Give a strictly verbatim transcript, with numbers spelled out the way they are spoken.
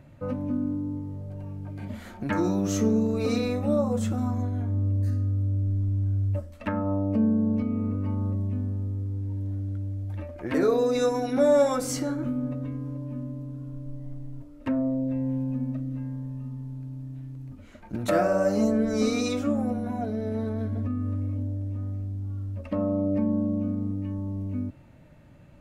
孤树一窝虫，留有墨香。眨眼已入梦，